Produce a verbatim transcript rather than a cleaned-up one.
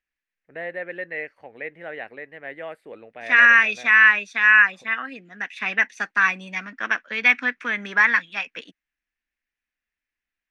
ได้ได้ไปเล่นในของเล่นที่เราอยากเล่นใช่ไหมย่อส่วนลงไปใชอะไรแบบนั้นน่ะ่ๆๆๆอ้เห็นมันแบบใช้แบบสไตล์นี้นะมันก็แบบเฮ้ยได้เพลิดเพลินมีบ้านหลังใหญ่ไปอีก